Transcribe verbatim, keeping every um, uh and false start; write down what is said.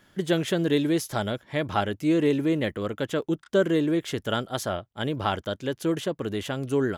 Junction railway स्थानक हें भारतीय रेल्वे नॅटवर्काच्या उत्तर रेल्वे क्षेत्रांत आसा आनी भारतांतल्या चडशा प्रदेशांक जोडलां.